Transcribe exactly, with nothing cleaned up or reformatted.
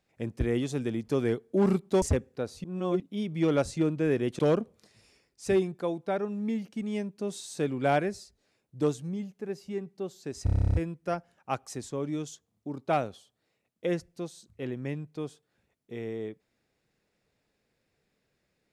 entre ellos el delito de hurto, aceptación y violación de derecho de autor. Se incautaron mil quinientos celulares, dos mil trescientos sesenta accesorios hurtados. Estos elementos eh,